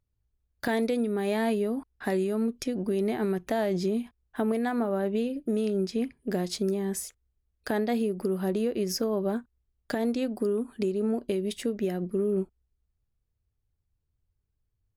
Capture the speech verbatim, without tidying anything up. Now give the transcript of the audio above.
kandi enyima yaayo hariyo omuti gwine amataagi hamwe n'amababi mingi ga kinyaatsi kandi ahaiguru hariyo eizooba kandi eiguru ririmu ebicu bya bururu.